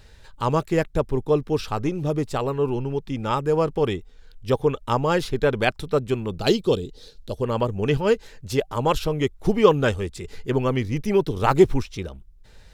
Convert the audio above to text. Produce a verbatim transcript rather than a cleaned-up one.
আমাকে একটা প্রকল্প স্বাধীনভাবে চালানোর অনুমতি না দেওয়ার পরে যখন আমায় সেটার ব্যর্থতার জন্য দায়ী করে, তখন আমার মনে হয় যে আমার সঙ্গে খুবই অন্যায় হয়েছে এবং আমি রীতিমতো রাগে ফুঁসছিলাম।